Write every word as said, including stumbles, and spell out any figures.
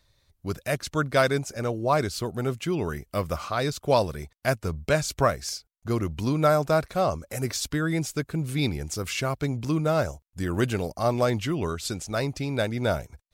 With expert guidance and a wide assortment of jewelry of the highest quality at the best price. Go to Blue Nile dot com and experience the convenience of shopping Blue Nile, the original online jeweler since nineteen ninety-nine.